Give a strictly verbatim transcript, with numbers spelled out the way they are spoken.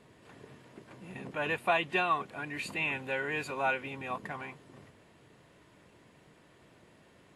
And, but if I don't, understand there is a lot of email coming.